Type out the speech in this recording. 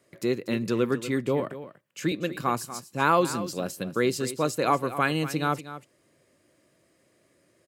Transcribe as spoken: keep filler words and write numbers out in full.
and delivered to your door. Treatment costs thousands less than braces, plus they offer financing options.